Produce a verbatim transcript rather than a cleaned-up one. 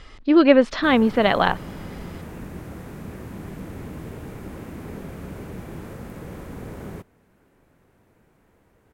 You will give us time, he said at last.